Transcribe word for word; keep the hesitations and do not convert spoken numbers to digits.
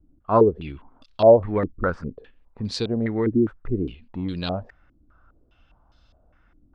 All of you, all who are present, consider me worthy of pity, do you not?